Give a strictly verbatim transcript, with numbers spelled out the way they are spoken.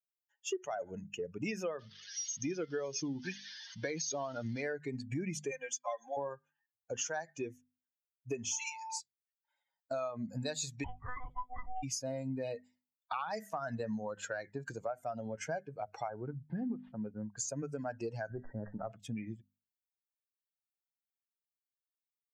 she probably wouldn't care. But these are these are girls who, based on Americans' beauty standards, are more attractive than she is. Um, and that's just me saying that I find them more attractive, because if I found them more attractive, I probably would have been with some of them, because some of them I did have the chance and opportunity to.